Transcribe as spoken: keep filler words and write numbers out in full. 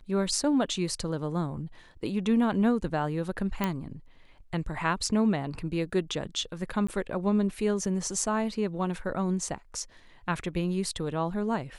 You are so much used to live alone that you do not know the value of a companion, and perhaps no man can be a good judge of the comfort a woman feels in the society of one of her own sex, after being used to it all her life.